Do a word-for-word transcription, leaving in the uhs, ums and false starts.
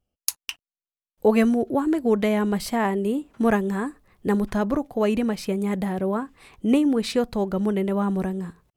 Ũgemu wa mĩgũnda ya macani Murang'a na mũtambũrũko wa irĩma cia Nyandarua nĩ imwe cia ũtonga mũnene wa Murang'a